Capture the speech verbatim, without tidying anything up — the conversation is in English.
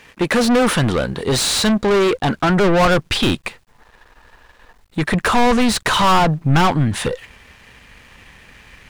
Because Newfoundland is simply an underwater peak, you could call these cod mountain fish.